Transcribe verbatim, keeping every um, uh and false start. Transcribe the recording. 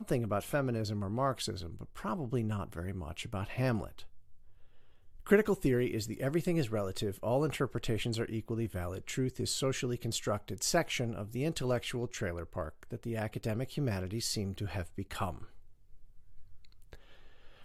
something about feminism or Marxism, but probably not very much about Hamlet. Critical theory is the everything is relative, all interpretations are equally valid, truth is socially constructed section of the intellectual trailer park that the academic humanities seem to have become.